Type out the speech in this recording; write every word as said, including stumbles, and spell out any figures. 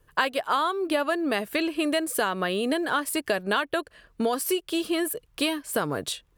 اَکہِ عام گٮ۪وَن محفِل ہٕنٛدٮ۪ن سامعیٖنَن آسہِ کرناٹک موسیقی ہٕنٛز کینٛہہ سمجھ۔